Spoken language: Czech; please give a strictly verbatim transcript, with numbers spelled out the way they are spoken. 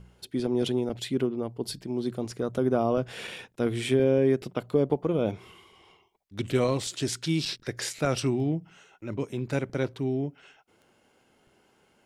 spíš zaměření na přírodu, na pocity muzikantské a tak dále. Takže je to takové poprvé. Kdo z českých textařů nebo interpretů